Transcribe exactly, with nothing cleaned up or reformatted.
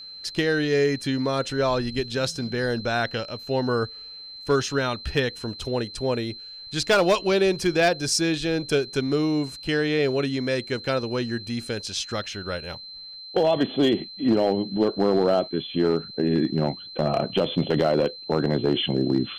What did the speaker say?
Carrier to Montreal. You get Justin Barron back, a, a former first-round pick from twenty twenty. Just kind of what went into that decision to, to move Carrier, and what do you make of kind of the way your defense is structured right now? Well, obviously, you know, where, where we're at this year, you know, uh, Justin's a guy that organizationally we've